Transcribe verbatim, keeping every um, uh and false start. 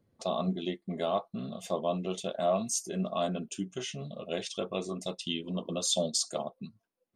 angelegten Garten verwandelte Ernst in einen typischen, recht repräsentativen Renaissance-Garten.